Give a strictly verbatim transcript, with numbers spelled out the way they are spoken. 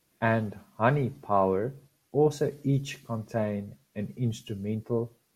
and "Honey Power" also each contain an instrumental